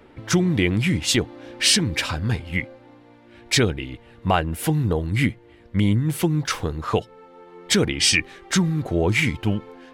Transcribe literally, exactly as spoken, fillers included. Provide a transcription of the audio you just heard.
钟灵毓秀，盛产美玉。这里满风浓郁，民风醇厚。这里是中国玉都，